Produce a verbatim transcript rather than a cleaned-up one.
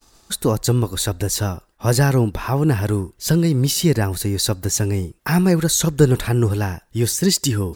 कस्तो अचम्मको शब्द छ। हजारौं भावनाहरू सँगै मिसिएर आउँछ यो शब्दसँगै। आमा एउटा शब्द नठान्नुहोला, यो सृष्टि हो।